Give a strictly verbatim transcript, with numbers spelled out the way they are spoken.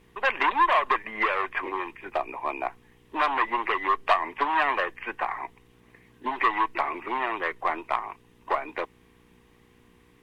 那领导的立而从严治党的话呢，那么应该由党中央来治党，应该由党中央来管党管的。